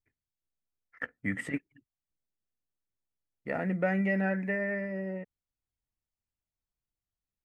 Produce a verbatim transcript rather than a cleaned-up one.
Yüksek yani ben genelde